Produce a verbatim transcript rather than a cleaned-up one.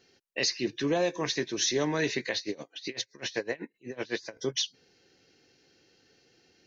Escriptura de constitució o modificació, si és procedent, i dels estatuts.